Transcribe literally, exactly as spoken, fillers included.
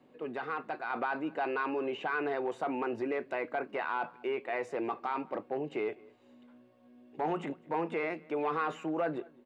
तो जहां तक आबादी का नामो निशान है वो सब मंजिलें तय करके आप एक ऐसे मकाम पर पहुंचे पहुंच पहुंचे कि वहां सूरज